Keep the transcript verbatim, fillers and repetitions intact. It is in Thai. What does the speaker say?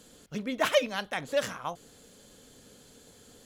เฮ้ยไม่ได้งานแต่งเสื้อขาว